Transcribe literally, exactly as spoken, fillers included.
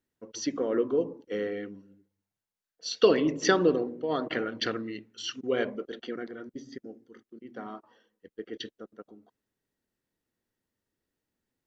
psicologo e sto iniziando da un po' anche a lanciarmi sul web perché è una grandissima opportunità e perché c'è tanta concorrenza.